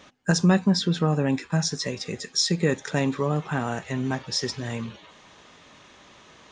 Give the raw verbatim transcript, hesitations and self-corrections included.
As Magnus was rather incapacitated, Sigurd claimed royal power in Magnus' name.